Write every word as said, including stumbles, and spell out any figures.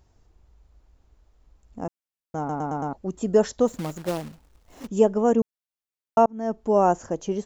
У тебя что с мозгами? Я говорю, главная Пасха через